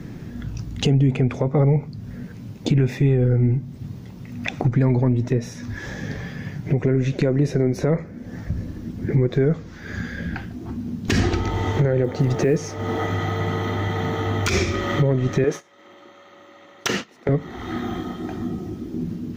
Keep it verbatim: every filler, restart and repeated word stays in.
K M deux et K M trois, pardon, qui le fait euh, coupler en grande vitesse. Donc la logique câblée, ça donne ça, le moteur. Là il est en petite vitesse, grande vitesse, stop.